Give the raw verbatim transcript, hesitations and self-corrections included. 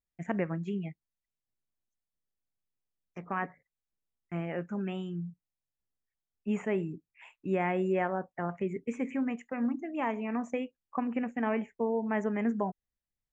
Sabe a Wandinha? É com a, é, eu também. Isso aí. E aí ela, ela fez. Esse filme, tipo, é muita viagem. Eu não sei como que no final ele ficou mais ou menos bom.